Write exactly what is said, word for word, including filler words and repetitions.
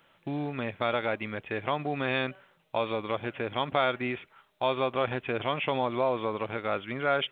او محور قدیم تهران بومهن، آزادراه تهران پردیس، آزادراه تهران شمال و آزادراه قزوین رشت